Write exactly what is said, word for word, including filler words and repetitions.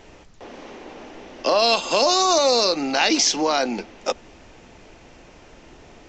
Oh, nice one.